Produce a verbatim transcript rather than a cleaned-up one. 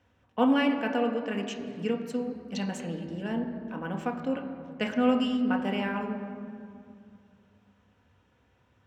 Online katalogu tradičních výrobců, řemeslných dílen a manufaktur, technologií, materiálů